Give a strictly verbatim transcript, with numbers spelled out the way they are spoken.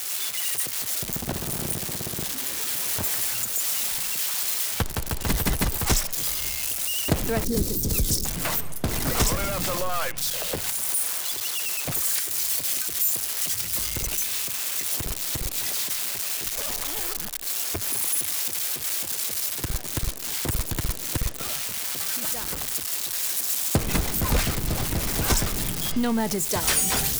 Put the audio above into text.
Threat limited. Running out of lives. Nomad is dying.